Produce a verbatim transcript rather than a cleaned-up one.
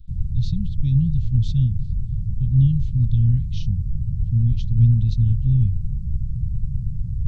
There seems to be another from south, but none from the direction from which the wind is now blowing.